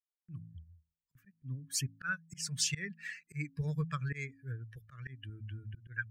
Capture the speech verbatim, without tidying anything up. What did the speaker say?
Non. En fait, non, c'est pas essentiel. Et pour en reparler, euh, pour parler de, de, de, de la